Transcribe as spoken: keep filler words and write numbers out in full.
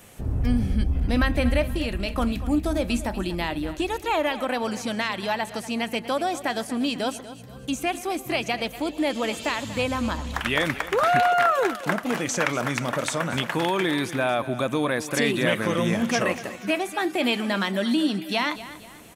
Me mantendré firme con mi punto de vista culinario. Quiero traer algo revolucionario a las cocinas de todo Estados Unidos y ser su estrella de Food Network Star de la mar. Bien. ¡Uh! No puede ser la misma persona. Nicole es la jugadora estrella. Sí, mejoró mucho. Correcto. Debes mantener una mano limpia